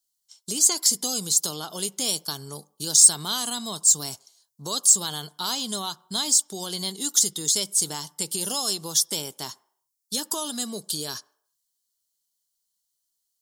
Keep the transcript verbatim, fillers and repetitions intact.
Lisäksi toimistolla oli teekannu, jossa Mara Motswe, Botswanan ainoa naispuolinen yksityisetsivä, teki rooibos-teetä, ja kolme mukia.